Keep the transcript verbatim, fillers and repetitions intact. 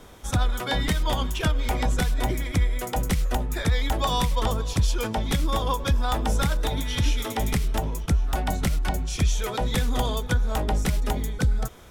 ضربه محکمی زدی ای بابا چی شد یه ها به هم زدی چی شد یه ها به هم زدی